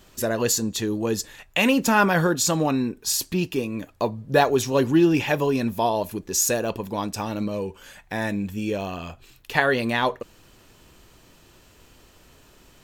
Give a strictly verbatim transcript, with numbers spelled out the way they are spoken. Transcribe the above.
that I listened to was anytime I heard someone speaking of, that was like really heavily involved with the setup of Guantanamo and the uh, carrying out